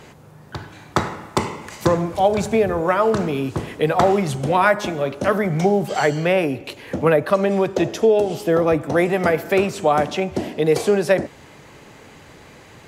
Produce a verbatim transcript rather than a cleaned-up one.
From always being around me and always watching like every move I make. When I come in with the tools, they're like right in my face watching. And as soon as I